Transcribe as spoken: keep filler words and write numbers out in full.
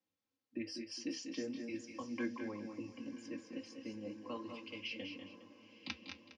This system is undergoing intensive testing and qualification.